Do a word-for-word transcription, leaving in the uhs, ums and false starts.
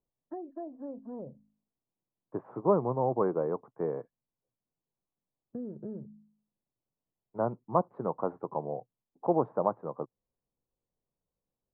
はいはいはいはい。で、すごい物覚えが良くて、うんうん。なんマッチの数とかも、こぼしたマッチの数